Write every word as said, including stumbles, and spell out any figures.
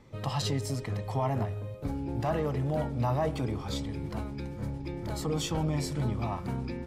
と走り続けて壊れない、誰よりも長い距離を走れるんだって、それを証明するには